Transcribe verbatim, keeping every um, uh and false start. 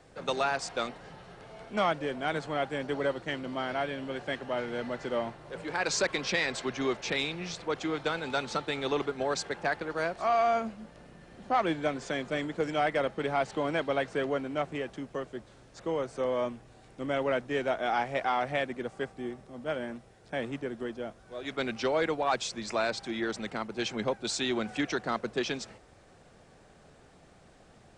The last dunk? No, I didn't. I just went out there and did whatever came to mind. I didn't really think about it that much at all. If you had a second chance, would you have changed what you have done and done something a little bit more spectacular, perhaps? Uh, probably done the same thing because, you know, I got a pretty high score in that, but like I said, it wasn't enough. He had two perfect scores, so um, no matter what I did, I, I, ha I had to get a fifty or better, and hey, he did a great job. Well, you've been a joy to watch these last two years in the competition. We hope to see you in future competitions.